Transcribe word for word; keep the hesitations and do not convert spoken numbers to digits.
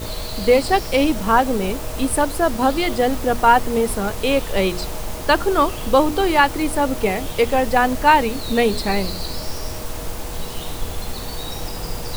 देशक एहि भागमे ई सबसँ भव्य जलप्रपातमे सँ एक अछि, तखनो बहुतो यात्रीसभकेँ एकर जानकारी नहि छनि।